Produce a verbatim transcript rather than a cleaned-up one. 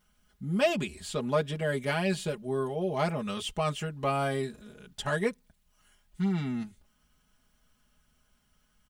Maybe some legendary guys that were, oh, I don't know, sponsored by uh, Target? Hmm.